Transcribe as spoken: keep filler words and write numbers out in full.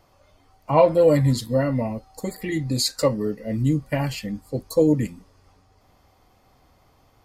Aldo and his grandma quickly discovered a new passion for coding.